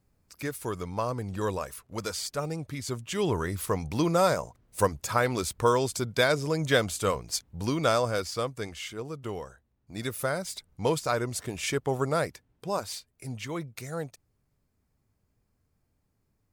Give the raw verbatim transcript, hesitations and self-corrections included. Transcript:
Gift for the mom in your life with a stunning piece of jewelry from Blue Nile. From timeless pearls to dazzling gemstones, Blue Nile has something she'll adore. Need it fast? Most items can ship overnight. Plus, enjoy guaranteed